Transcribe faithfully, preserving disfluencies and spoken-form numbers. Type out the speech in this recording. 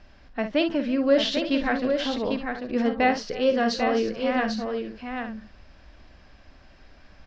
I think if you wish to keep out of trouble, you had best aid us all you can.